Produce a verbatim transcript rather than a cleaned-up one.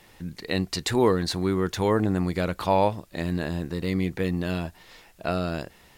and to tour. And so we were touring, and then we got a call and uh, that Amy had been uh, uh,